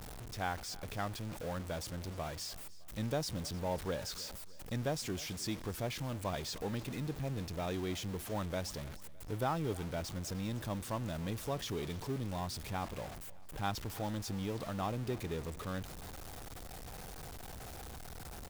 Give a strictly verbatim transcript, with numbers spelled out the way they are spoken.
tax, accounting, or investment advice. Investments involve risks. Investors should seek professional advice or make an independent evaluation before investing. The value of investments and the income from them may fluctuate, including loss of capital. Past performance and yield are not indicative of current